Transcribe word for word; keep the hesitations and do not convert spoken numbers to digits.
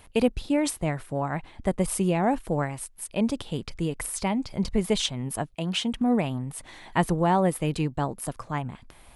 It appears, therefore, that the Sierra forests indicate the extent and positions of ancient moraines as well as they do belts of climate.